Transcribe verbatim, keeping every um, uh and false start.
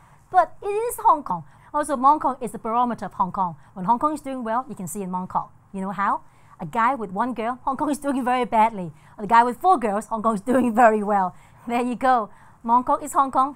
But it is Hong Kong. Also, Mongkok is the barometer of Hong Kong. When Hong Kong is doing well, you can see in Mongkok. You know how? A guy with one girl, Hong Kong is doing very badly. A guy with four girls, Hong Kong is doing very well. There you go. Mongkok is Hong Kong.